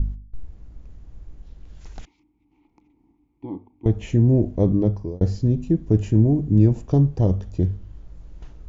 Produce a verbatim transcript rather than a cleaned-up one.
Так, почему Одноклассники, почему не ВКонтакте?